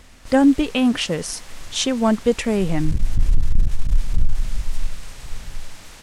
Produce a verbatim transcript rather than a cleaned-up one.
Don't be anxious, she won't betray him.